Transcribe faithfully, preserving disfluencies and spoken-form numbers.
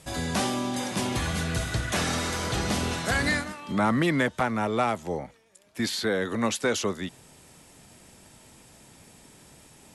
Να μην επαναλάβω τις γνωστές οδηγίες.